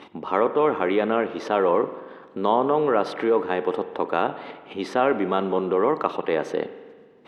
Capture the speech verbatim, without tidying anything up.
ভাৰতৰ হাৰিয়ানাৰ হিছাৰৰ ন নং ৰাষ্ট্ৰীয় ঘাইপথত থকা হিছাৰ বিমানবন্দৰৰ কাষতে আছে।